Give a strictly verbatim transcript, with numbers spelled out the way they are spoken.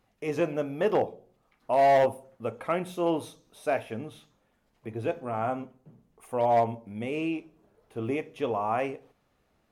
is in the middle of the council's sessions, because it ran from May to late July.